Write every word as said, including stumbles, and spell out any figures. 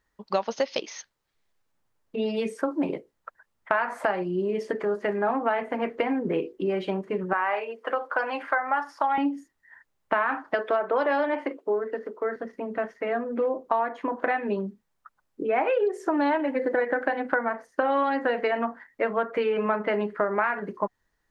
igual você fez. Isso mesmo. Faça isso que você não vai se arrepender. E a gente vai trocando informações, tá? Eu tô adorando esse curso. Esse curso, assim, tá sendo ótimo para mim. E é isso, né? A gente vai trocando informações, vai vendo, eu vou te mantendo informado de como